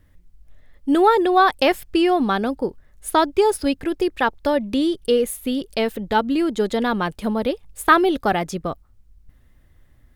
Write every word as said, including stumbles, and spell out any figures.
ନୂଆ ନୂଆ ଏଫ୍.ପି.ଓ. ସଦ୍ୟ ସ୍ୱୀକୃତିପ୍ରାପ୍ତ D A C F W ଯୋଜନା ମାଧ୍ୟମରେ ସାମିଲ କରାଯିବ ।